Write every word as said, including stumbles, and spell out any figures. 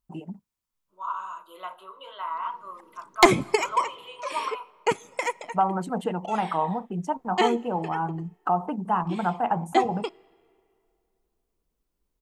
điểm. Wow, vậy là kiểu như là người thành công lối riêng đúng không em? Vâng, nói chung là chuyện của cô này có một tính chất nó hơi kiểu uh, có tình cảm nhưng mà nó phải ẩn sâu ở bên